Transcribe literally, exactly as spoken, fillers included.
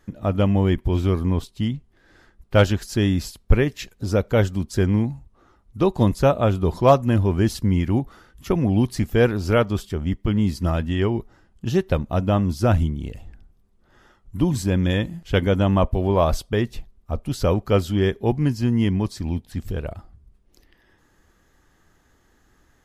Adamovej pozornosti, takže chce ísť preč za každú cenu, dokonca až do chladného vesmíru, čo mu Lucifer s radosťou vyplní s nádejou, že tam Adam zahynie. Duch zeme však Adama povolá späť a tu sa ukazuje obmedzenie moci Lucifera.